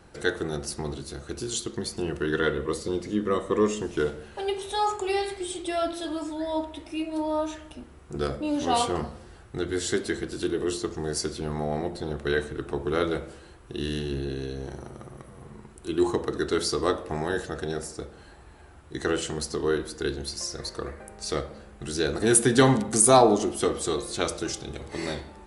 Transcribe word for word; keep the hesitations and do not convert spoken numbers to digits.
Как вы на это смотрите? Хотите, чтобы мы с ними поиграли? Просто они такие прям хорошенькие. Они постоянно в клетке сидят, целый влог, такие милашки. Да. Мне их жалко. В общем, напишите, хотите ли вы, чтобы мы с этими маламутами поехали, погуляли. И Илюха, подготовь собак, помой их наконец-то. И, короче, мы с тобой встретимся совсем скоро. Все, друзья, наконец-то идем в зал уже. Все, все, сейчас точно идем.